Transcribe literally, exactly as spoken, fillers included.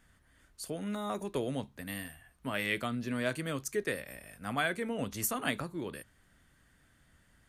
そんなことを思ってね、まあええ感じの焼き目をつけて、生焼け物を辞さない覚悟で、